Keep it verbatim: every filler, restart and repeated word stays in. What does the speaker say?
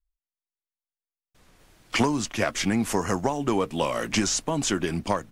Closed captioning for Geraldo at Large is sponsored in part